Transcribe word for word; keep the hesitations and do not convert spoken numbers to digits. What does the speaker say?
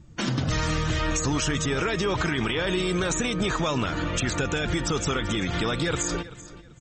Слушайте радио Крым Реалии на средних волнах. Частота пятьсот сорок девять килогерц.